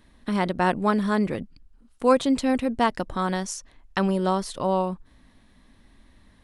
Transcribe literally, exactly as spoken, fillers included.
I had about one hundred. Fortune turned her back upon us, and we lost all.